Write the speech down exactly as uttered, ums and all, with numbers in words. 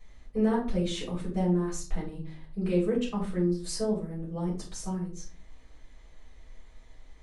In that place she offered their mass penny, and gave rich offerings of silver and of lights besides.